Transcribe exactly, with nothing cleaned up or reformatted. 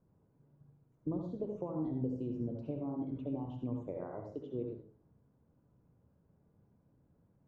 Most of the foreign embassies in the Tehran International Fair are situated